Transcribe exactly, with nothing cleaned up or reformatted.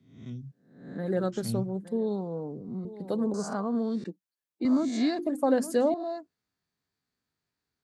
Ele era uma pessoa Sim. muito que todo mundo gostava muito. E no dia que ele faleceu, né